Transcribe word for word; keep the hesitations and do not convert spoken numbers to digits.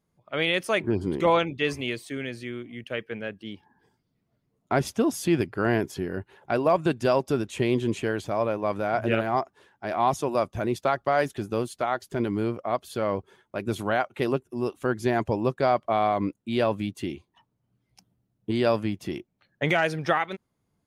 I mean, it's like Disney. Going Disney as soon as you, you type in that D. I still see the grants here. I love the delta, the change in shares held. I love that. And yeah. I, I also love penny stock buys because those stocks tend to move up. So like this wrap. Okay, look, look for example, look up um, E L V T. E L V T. And guys, I'm dropping